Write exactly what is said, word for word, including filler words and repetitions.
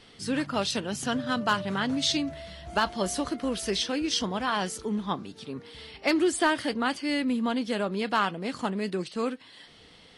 حضور کارشناسان هم بهره مند میشیم و پاسخ پرسش‌های شما را از اونها میگیریم. امروز در خدمت میهمان گرامی برنامه خانم دکتر